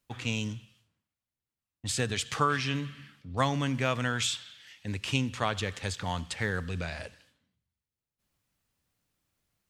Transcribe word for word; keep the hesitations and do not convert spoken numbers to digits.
king. Instead, there's Persian, Roman governors, and the King project has gone terribly bad.